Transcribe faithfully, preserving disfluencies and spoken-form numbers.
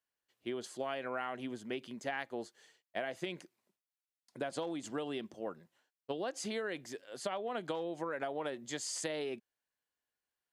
He was flying around. He was making tackles. And I think that's always really important. So let's hear. Ex- so I want to go over and I want to just say